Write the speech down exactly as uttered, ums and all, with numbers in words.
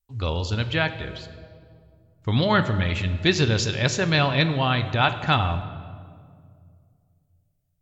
goals, and objectives. For more information, visit us at S M L N Y dot com